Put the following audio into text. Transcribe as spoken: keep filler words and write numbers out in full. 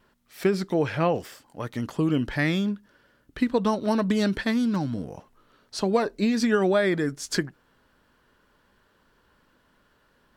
Physical health, like including pain, people don't want to be in pain no more. So what easier way to, to